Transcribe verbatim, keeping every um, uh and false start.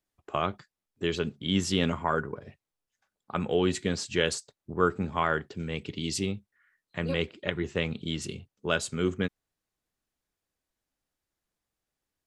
a puck, there's an easy and a hard way. I'm always going to suggest working hard to make it easy and yep. make everything easy. Less movement.